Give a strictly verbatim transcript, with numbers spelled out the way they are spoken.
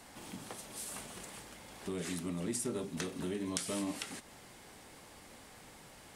To je izborna lista, da, da, da vidimo samo